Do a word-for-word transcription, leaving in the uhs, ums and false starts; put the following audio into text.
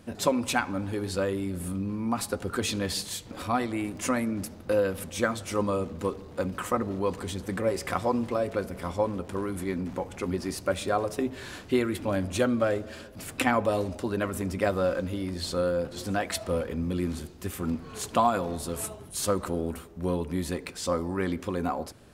Tom Chapman, who is a master percussionist, highly trained uh, jazz drummer, but incredible world percussionist, the greatest cajon player, he plays the cajon, the Peruvian box drum is his speciality. Here he's playing djembe, cowbell, pulling everything together, and he's uh, just an expert in millions of different styles of so-called world music, so really pulling that all together.